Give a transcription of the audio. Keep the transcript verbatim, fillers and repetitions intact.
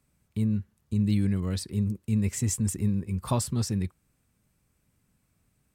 in in the universe, in, in existence, in, in cosmos, in the